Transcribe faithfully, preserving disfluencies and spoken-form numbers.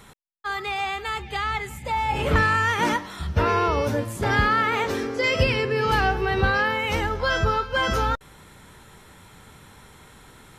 And I gotta stay high all the time to keep you off my mind.